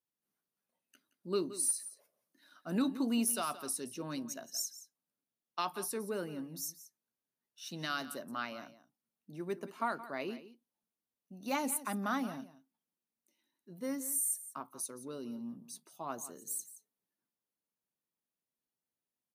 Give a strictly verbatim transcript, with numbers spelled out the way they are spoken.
Loose. A new police officer joins us. Officer Williams. She nods at Maya. You're at the park, right? Yes, I'm Maya. This Officer Williams pauses.